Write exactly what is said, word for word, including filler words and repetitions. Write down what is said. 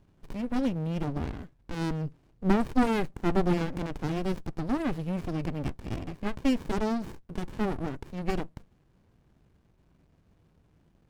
you really need a lawyer. Um, most lawyers probably aren't going to tell you this, but the lawyers are usually going to get paid. If your case settles, that's how it works. You get a